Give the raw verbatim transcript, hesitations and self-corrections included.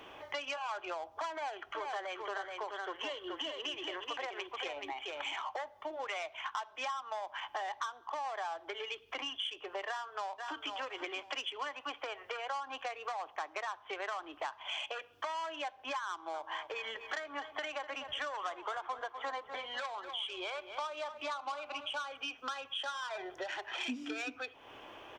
Io odio, qual è il tuo talento nascosto? Vieni, vieni, vieni che lo scopriamo insieme. Oppure abbiamo eh, ancora delle lettrici che verranno tutti i giorni, delle lettrici, una di queste è Veronica Rivolta, grazie Veronica. E poi abbiamo il premio Strega per i giovani con la fondazione Bellonci, e poi abbiamo Every Child is My Child, che è questo